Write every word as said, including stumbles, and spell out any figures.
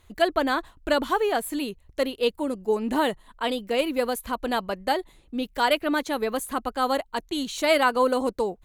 संकल्पना प्रभावी असली तरी एकूण गोंधळ आणि गैरव्यवस्थापनाबद्दल मी कार्यक्रमाच्या व्यवस्थापकावर अतिशय रागावलो होतो.